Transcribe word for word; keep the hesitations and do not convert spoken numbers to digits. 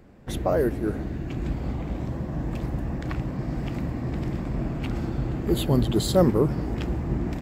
Expired here. This one's December.